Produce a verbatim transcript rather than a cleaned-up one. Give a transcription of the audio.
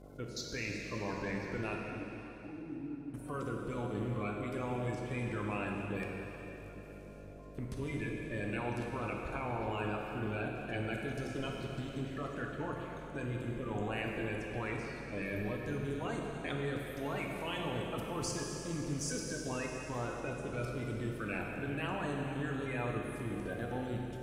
of space from our base, but not further building, but we can always change our minds later. Complete it, and now we'll just run a power line up through that, and that gives us enough to deconstruct our torch. Then we can put a lamp in its place, and let there be light. And we have light, finally. Of course, it's inconsistent light, but that's the best we can do for now. But now I am nearly out of food. I have only